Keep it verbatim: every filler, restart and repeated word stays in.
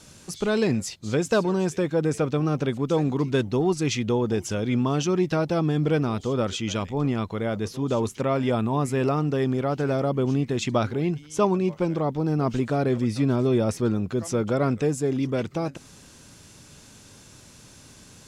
Spre alenți. Vestea bună este că de săptămâna trecută un grup de douăzeci și două de țări, majoritatea membre NATO, dar și Japonia, Coreea de Sud, Australia, Noua Zeelandă, Emiratele Arabe Unite și Bahrain, s-au unit pentru a pune în aplicare viziunea lui astfel încât să garanteze libertatea